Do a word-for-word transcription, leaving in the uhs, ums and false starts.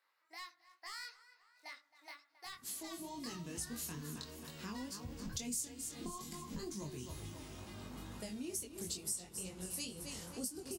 Four more members were found: Howard, Jason, Mark and Robbie. Their music producer, Ian Levine, was looking